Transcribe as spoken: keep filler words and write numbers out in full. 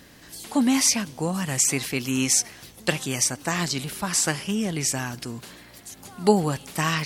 Comece agora a ser feliz, para que essa tarde lhe faça realizado. Boa tarde.